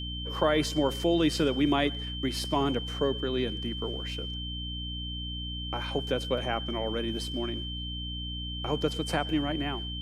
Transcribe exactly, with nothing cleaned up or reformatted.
Christ more fully so that we might respond appropriately in deeper worship. I hope that's what happened already this morning. I hope that's what's happening right now.